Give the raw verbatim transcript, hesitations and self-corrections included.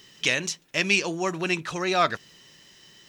Emmy award-winning choreographer